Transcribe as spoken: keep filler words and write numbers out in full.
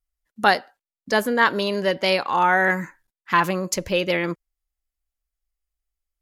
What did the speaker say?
But doesn't that mean that they are having to pay their employees?